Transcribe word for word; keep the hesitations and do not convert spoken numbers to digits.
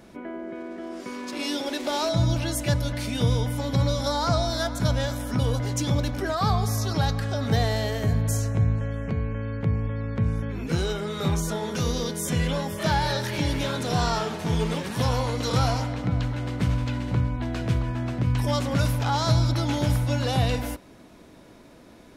Tirons des bords jusqu'à Tokyo, fondant l'aurore à travers flot, tirons des plans sur la comète. Demain sans doute c'est l'enfer qui viendra pour nous prendre. Croisons le phare de mon follet.